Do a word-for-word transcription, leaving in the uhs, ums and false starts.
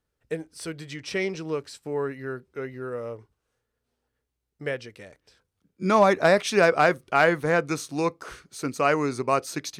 And so did you change looks for your uh, your uh, magic act? No, I, I actually I, I've I've had this look since I was about sixteen